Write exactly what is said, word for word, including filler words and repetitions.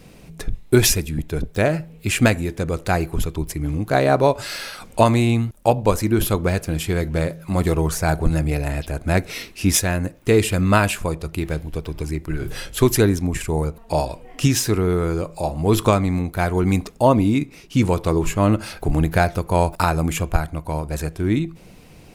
összegyűjtötte, és megírta ebbe a Tájékoztató című munkájába, ami abban az időszakban, hetvenes években Magyarországon nem jelenhetett meg, hiszen teljesen másfajta képet mutatott az épülő szocializmusról, a kiszről, a mozgalmi munkáról, mint ami hivatalosan kommunikáltak az állam és a pártnak a vezetői.